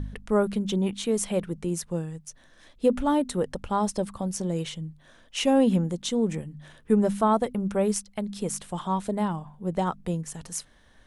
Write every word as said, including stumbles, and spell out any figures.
broken Genuccio's head with these words. He applied to it the plaster of consolation, showing him the children, whom the father embraced and kissed for half an hour without being satisfied.